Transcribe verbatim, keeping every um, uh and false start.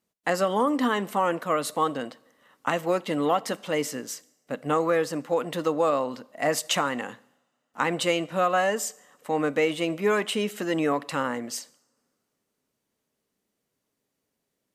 As a long-time foreign correspondent, I've worked in lots of places, but nowhere as important to the world as China. I'm Jane Perlez, former Beijing bureau chief for the New York Times.